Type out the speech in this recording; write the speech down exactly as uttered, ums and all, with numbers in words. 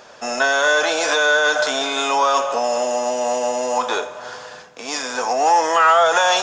النار ذات الوقود إذ هم عليها